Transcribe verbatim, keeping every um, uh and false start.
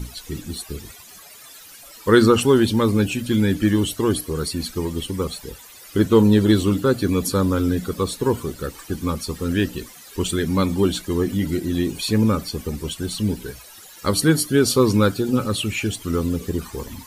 российской истории. Произошло весьма значительное переустройство российского государства, притом не в результате национальной катастрофы, как в пятнадцатом веке, после монгольского ига или в семнадцатом после смуты, а вследствие сознательно осуществленных реформ.